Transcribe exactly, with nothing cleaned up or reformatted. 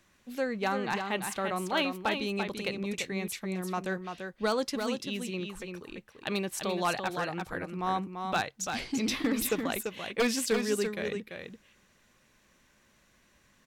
They're young, They're young a head start, a head on, start life on life by being by able being to get nutrients from their mother, from their mother relatively, relatively easy and quickly. quickly. I mean, it's still I mean, a lot of effort on the part of the mom, mom but, but in terms of like, of like, it was just a, was really, just a good, really good